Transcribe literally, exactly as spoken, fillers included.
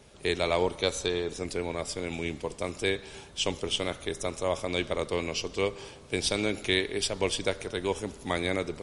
Eh, la labor que hace el Centro de Inmunoacción es muy importante. Son personas que están trabajando ahí para todos nosotros, pensando en que esas bolsitas que recogen mañana te